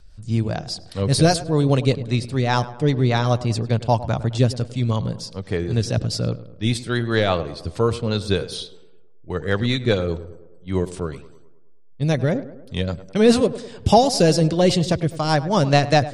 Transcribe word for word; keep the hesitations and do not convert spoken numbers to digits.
the U S Okay. And so that's where we want to get into these three al- three realities that we're going to talk about for just a few moments okay. in this episode. These three realities. The first one is this. Wherever you go, you are free. Isn't that great? Yeah. I mean, this is what Paul says in Galatians chapter five, one, that, that